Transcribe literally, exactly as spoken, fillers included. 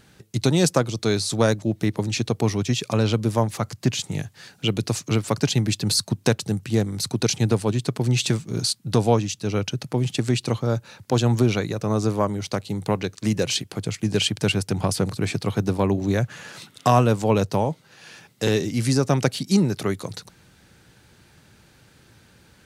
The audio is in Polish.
I to nie jest tak, że to jest złe, głupie i powinniście to porzucić, ale żeby wam faktycznie, żeby to, żeby faktycznie być tym skutecznym P M-em, skutecznie dowodzić, to powinniście dowodzić te rzeczy, to powinniście wyjść trochę poziom wyżej. Ja to nazywam już takim project leadership, chociaż leadership też jest tym hasłem, które się trochę dewaluuje, ale wolę to i widzę tam taki inny trójkąt.